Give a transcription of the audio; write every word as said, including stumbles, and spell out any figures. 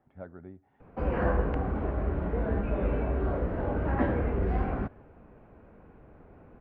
integrity.